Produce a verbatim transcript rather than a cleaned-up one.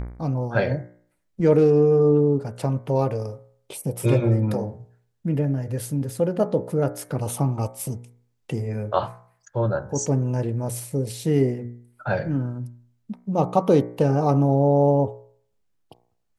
あはい。の、夜がちゃんとある季節うーでないん。と見れないですんで、それだとくがつからさんがつっていうあ、そうなんでことすね。になりますし、はい。うん。まあ、かといって、あの、